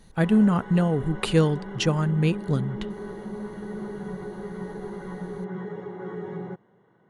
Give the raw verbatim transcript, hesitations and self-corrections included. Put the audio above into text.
I do not know who killed John Maitland.